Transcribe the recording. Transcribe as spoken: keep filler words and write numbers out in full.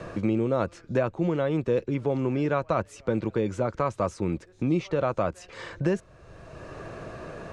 Minunat! De acum înainte îi vom numi ratați, pentru că exact asta sunt, niște ratați. Des